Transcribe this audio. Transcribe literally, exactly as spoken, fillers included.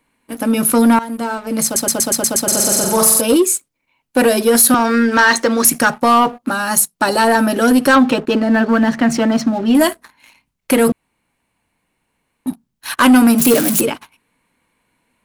También fue una banda venezolana, Voz seis, pero ellos son más de música pop, más balada melódica, aunque tienen algunas canciones movidas. Creo. Ah, no, mentira, mentira.